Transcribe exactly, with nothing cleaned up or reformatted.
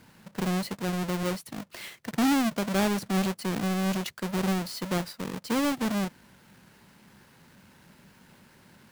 приносит вам удовольствие. Как минимум тогда вы сможете немножечко вернуть себя в свое тело, вернуть